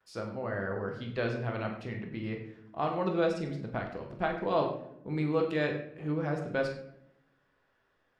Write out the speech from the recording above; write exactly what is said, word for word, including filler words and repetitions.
somewhere where he doesn't have an opportunity to be on one of the best teams in the Pac twelve. The Pac twelve, when we look at who has the best